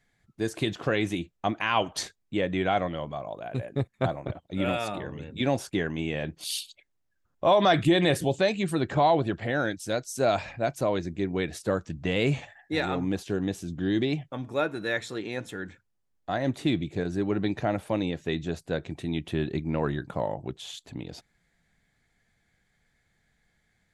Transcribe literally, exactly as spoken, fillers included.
This kid's crazy. I'm out. Yeah, dude, I don't know about all that, Ed. I don't know. You don't oh, scare me. Man. You don't scare me, Ed. Oh my goodness. Well, thank you for the call with your parents. That's uh that's always a good way to start the day. Yeah, Mister and Missus Gruby. I'm glad that they actually answered. I am too, because it would have been kind of funny if they just uh, continued to ignore your call, which to me is